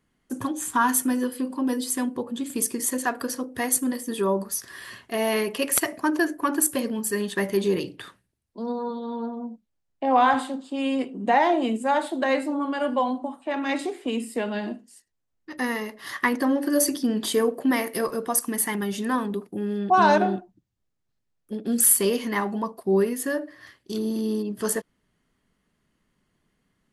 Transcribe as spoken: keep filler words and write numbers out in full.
É tão fácil, mas eu fico com medo de ser um pouco difícil, porque você sabe que eu sou péssima nesses jogos. É, que que você- quantas, quantas perguntas a gente vai ter direito? Hum, eu acho que dez. Eu acho dez um número bom porque é mais difícil, né? É. Ah, então vamos fazer o seguinte, eu, come... eu, eu posso começar imaginando um, um, Claro. um um ser, né, alguma coisa, e você